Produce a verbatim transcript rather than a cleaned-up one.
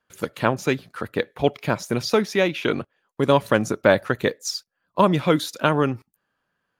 the County Cricket Podcast in association with our friends at Bear Crickets. I'm your host, Aaron.